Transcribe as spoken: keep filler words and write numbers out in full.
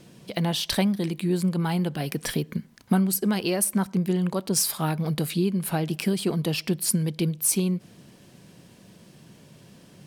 einer streng religiösen Gemeinde beigetreten. Man muss immer erst nach dem Willen Gottes fragen und auf jeden Fall die Kirche unterstützen mit dem Zehnten.